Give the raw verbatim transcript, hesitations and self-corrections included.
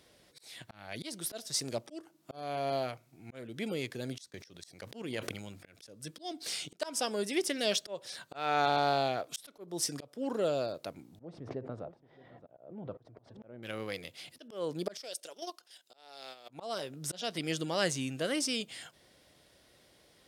Есть государство Сингапур, мое любимое экономическое чудо Сингапура, я по нему, например, писал диплом. И там самое удивительное, что что такое был Сингапур там, восемьдесят лет назад. Ну, допустим, после Второй мировой войны. Это был небольшой островок, зажатый между Малайзией и Индонезией.